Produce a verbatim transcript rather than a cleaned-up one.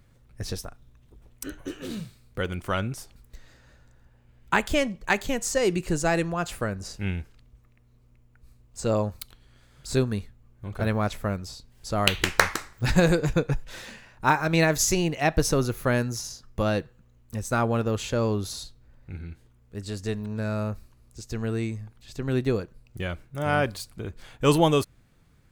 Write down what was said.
It's just not. Better than Friends? I can't I can't say because I didn't watch Friends. Mm. So, sue me. Okay. I didn't watch Friends. Sorry, people. I, I mean, I've seen episodes of Friends, but it's not one of those shows. Mm-hmm. It just didn't uh, just didn't really just didn't really do it. Yeah. Nah, yeah. I just uh, it was one of those